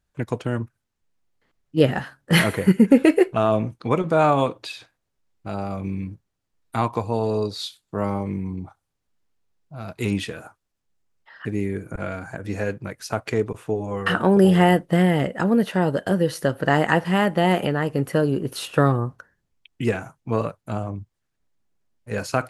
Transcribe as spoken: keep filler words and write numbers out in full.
technical term? Yeah. Okay. Um, what about um, alcohols from uh, Asia? Have you uh, have you had like sake I before only or had that. I want to try all the other stuff, but I, I've had that and I can tell you it's strong. yeah, well, um, yeah, sake